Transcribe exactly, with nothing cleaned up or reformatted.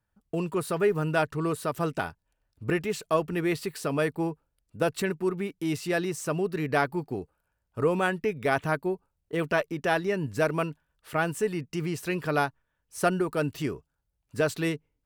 उनको सबैभन्दा ठुलो सफलता ब्रिटिस औपनिवेशिक समयको दक्षिणपूर्वी एसियाली समुद्री डाकुको रोमान्टिक गाथाको एउटा इटालियन जर्मन फ्रान्सेली टिभी शृङ्खला सन्डोकन थियो जसले